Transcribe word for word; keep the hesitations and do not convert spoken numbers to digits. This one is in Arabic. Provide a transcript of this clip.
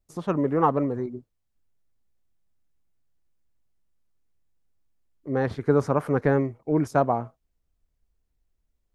خمستاشر مليون عبال ما تيجي. ماشي كده، صرفنا كام؟ قول سبعة.